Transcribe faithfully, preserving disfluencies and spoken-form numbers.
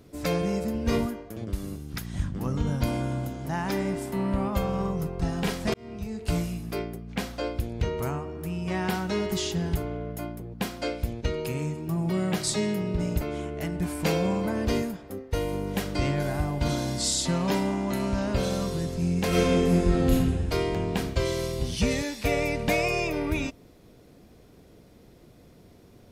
Not even knowing what love life were all about. Then you came, you brought me out of the shell. You gave my world to me, and before I knew, there I was so in love with you. You gave me